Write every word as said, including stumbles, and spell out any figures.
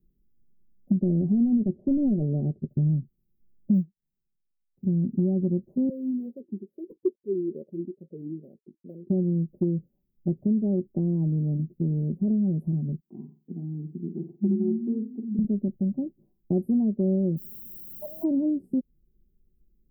근데 할머니가 치매에 걸려가지고 응. 그런 이야기를 통해서 되게 소극적으로 간직하고 있는 것 같아요. 남편이 그 나 혼자 있다 아니면 그 사랑하는 사람이 있다 이런 식으로 그리고 또 느꼈던 건 마지막에 한날 한씩